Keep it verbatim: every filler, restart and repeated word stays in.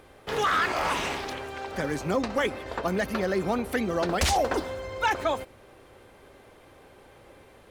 There is no way I'm letting you lay one finger on my... Oh! Back off!